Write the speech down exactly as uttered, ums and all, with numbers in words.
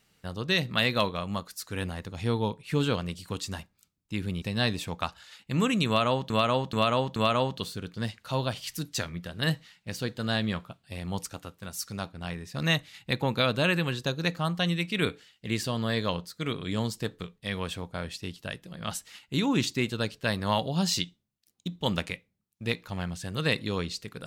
などで、まあ、笑顔がうまく作れないとか、表情がね、ぎこちないっていう風に言ってないでしょうか。え無理に笑おうと笑おうと笑おうと笑おうとするとね、顔が引きつっちゃうみたいなね、えそういった悩みをか、えー、持つ方ってのは少なくないですよね。え今回は誰でも自宅で簡単にできる理想の笑顔を作るよんステップ、えご紹介をしていきたいと思います。え用意していただきたいのはお箸いっぽんだけで構いませんので用意してください。